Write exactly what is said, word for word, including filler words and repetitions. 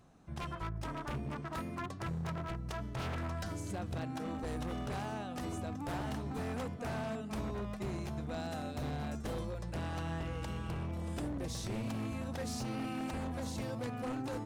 סבנו והותרנו, סבנו והותרנו כדבר אדוני. בשיר, בשיר, בשיר בכל תודה.